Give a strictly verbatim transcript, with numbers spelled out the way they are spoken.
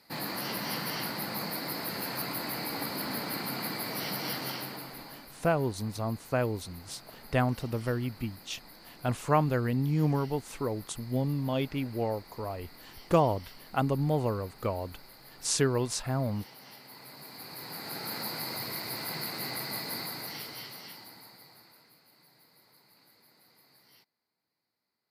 Thousands on thousands, down to the very beach, and from their innumerable throats one mighty war cry, God and the Mother of God, Cyril's hound.